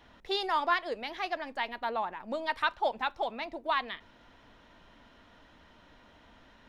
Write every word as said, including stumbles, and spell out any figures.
พี่น้องบ้านอื่นแม่งให้กำลังใจกันตลอดอ่ะมึงอะทับถมทับถมแม่งทุกวันอ่ะ